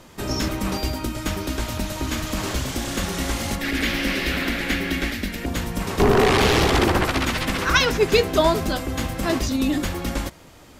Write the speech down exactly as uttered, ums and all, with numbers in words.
Ai, eu fiquei tonta. Tadinha.